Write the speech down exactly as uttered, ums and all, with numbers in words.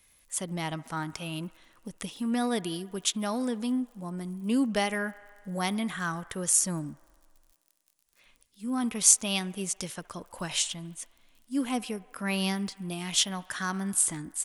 said Madame Fontaine, with the humility which no living woman knew better when and how to assume. You understand these difficult questions. You have your grand national common sense